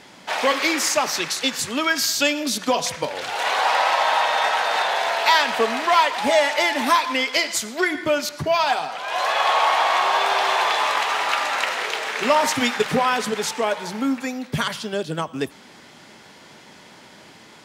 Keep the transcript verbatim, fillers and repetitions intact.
From East Sussex, it's Lewis Sings Gospel. And from right here in Hackney, it's Reaper's Choir. Last week, the choirs were described as moving, passionate, and uplifting.